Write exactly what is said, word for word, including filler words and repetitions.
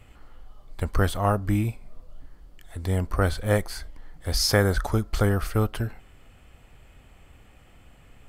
then press R B, and then press X as set as quick player filter.